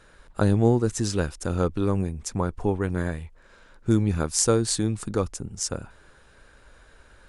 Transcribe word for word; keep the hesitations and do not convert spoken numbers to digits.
I am all that is left to her belonging to my poor Renée, whom you have so soon forgotten, sir.